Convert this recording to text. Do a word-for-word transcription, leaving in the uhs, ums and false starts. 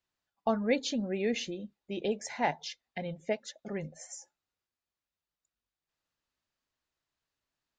On reaching Ryushi, the eggs hatch and infect Rince.